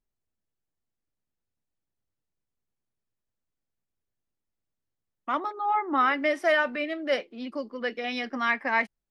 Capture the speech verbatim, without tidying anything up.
Ama normal. Mesela benim de ilkokuldaki en yakın arkadaşlarım